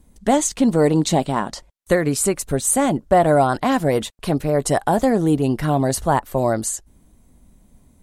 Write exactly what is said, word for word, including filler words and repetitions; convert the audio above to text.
Best converting checkout, thirty-six percent better on average compared to other leading commerce platforms.